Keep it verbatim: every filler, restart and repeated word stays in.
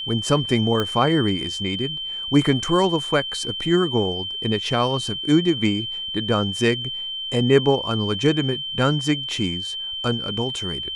When something more fiery is needed, we can twirl the flecks of pure gold in a chalice of eau de vie de Danzig and nibble on legitimate Danzig cheese unadulterated.